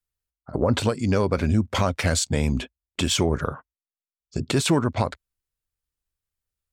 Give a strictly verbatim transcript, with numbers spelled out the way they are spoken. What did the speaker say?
I want to let you know about a new podcast named Disorder. The Disorder podcast